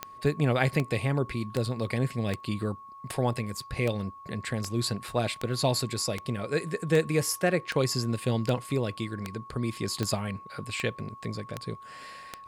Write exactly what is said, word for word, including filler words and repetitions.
The, you know, I think the hammerpede doesn't look anything like Giger. For one thing, it's pale and, and translucent flesh, but it's also just like, you know, the, the the aesthetic choices in the film don't feel like Giger to me. The Prometheus design of the ship and things like that too.